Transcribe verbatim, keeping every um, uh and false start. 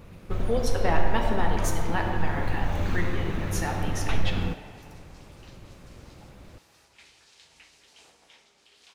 Reports about mathematics in Latin America, the Caribbean and Southeast Asia.